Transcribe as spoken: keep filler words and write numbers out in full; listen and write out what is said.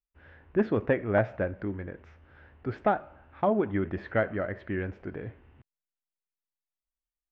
This will take less than two minutes. To start, how would you describe your experience today?